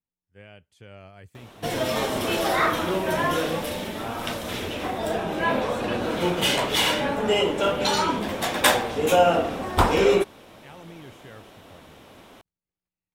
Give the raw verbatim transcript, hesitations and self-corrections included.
that uh, I think... Alameda Sheriff's Department.